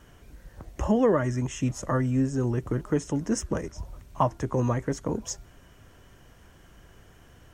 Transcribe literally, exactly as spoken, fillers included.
Polarizing sheets are used in liquid crystal displays, optical microscopes,